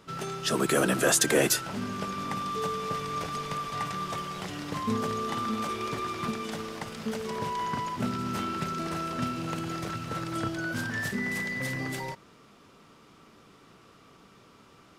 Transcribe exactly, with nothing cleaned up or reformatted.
Shall we go and investigate?